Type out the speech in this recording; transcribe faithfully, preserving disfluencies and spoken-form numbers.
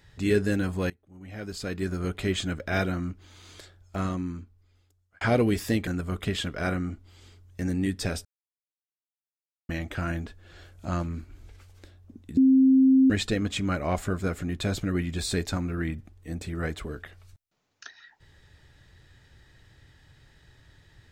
idea then of like, when we have this idea of the vocation of Adam, um, how do we think on the vocation of Adam in the New Testament, mankind? Um, statements you might offer of that for New Testament, or would you just say, tell them to read N T Wright's work?